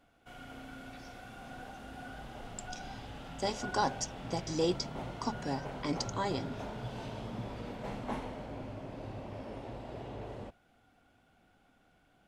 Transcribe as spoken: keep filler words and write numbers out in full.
They forgot that lead, copper and iron